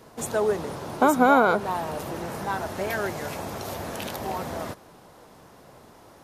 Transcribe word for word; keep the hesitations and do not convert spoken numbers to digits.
So in it. It's uh-huh. Organized and it's not a barrier for the